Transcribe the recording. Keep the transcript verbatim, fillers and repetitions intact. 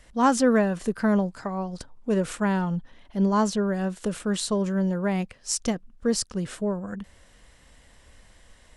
"Lazarev," the colonel called with a frown, and Lazarev, the first soldier in the rank, stepped briskly forward.